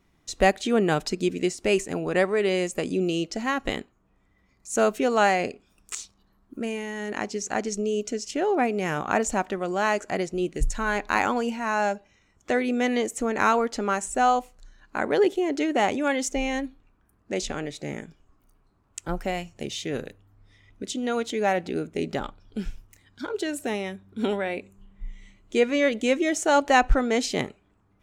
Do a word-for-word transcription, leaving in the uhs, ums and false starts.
respect you enough to give you this space and whatever it is that you need to happen. So if you're like, man, I just, I just need to chill right now. I just have to relax. I just need this time. I only have thirty minutes to an hour to myself. I really can't do that. You understand? They should understand. Okay, they should. But you know what you got to do if they don't. I'm just saying, all right. Give your give yourself that permission.